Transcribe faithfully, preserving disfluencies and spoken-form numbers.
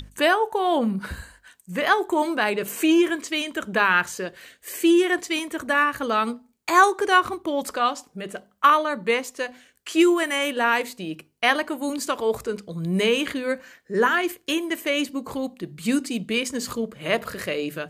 Welkom! Welkom bij de vierentwintigdaagse. vierentwintig dagen lang, elke dag een podcast met de allerbeste Q en A lives die ik elke woensdagochtend om negen uur live in de Facebookgroep, de Beauty Business Groep, heb gegeven.